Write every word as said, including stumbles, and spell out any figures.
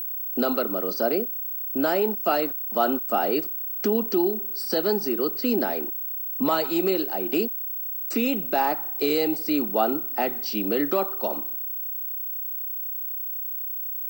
Number మరోసారి nine five one five two two seven zero three nine. మా email ID feedback AMC one at Gmail dot com.